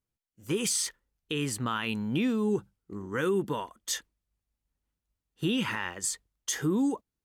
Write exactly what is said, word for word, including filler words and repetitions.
This is my new robot. He has two